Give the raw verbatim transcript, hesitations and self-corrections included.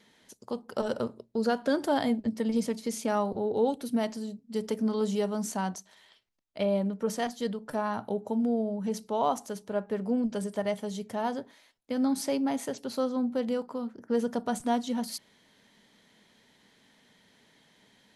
co- ah, ah, usar tanto a inteligência artificial ou outros métodos de tecnologia avançados é, no processo de educar ou como respostas para perguntas e tarefas de casa, eu não sei mais se as pessoas vão perder o co- talvez a capacidade de raciocínio.